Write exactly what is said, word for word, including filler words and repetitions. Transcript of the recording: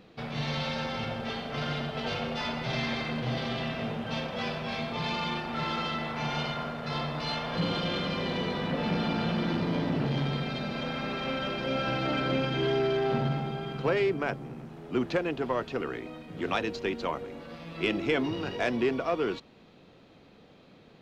Clay Madden, Lieutenant of Artillery, United States Army. In him and in others